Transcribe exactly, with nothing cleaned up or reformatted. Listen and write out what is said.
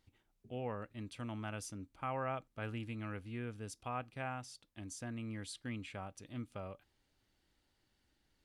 or Internal Medicine Power Up by leaving a review of this podcast and sending your screenshot to info